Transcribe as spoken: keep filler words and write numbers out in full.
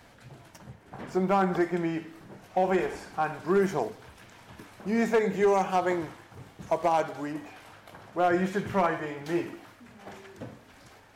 Sometimes it can be obvious and brutal. You think you are having a bad week? Well, you should try being me.